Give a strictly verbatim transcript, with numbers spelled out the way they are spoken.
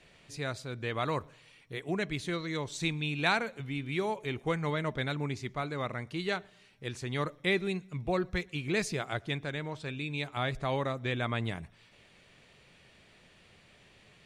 de valor. Eh, un episodio similar vivió el juez noveno penal municipal de Barranquilla, el señor Edwin Volpe Iglesia, a quien tenemos en línea a esta hora de la mañana.